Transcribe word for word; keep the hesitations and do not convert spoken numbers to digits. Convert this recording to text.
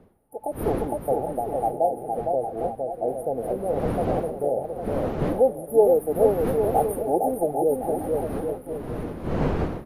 똑같이 오십니까? 자유시간에 설명을 한다고 하는데, 이번 미디어에서는 마치 모든 공부에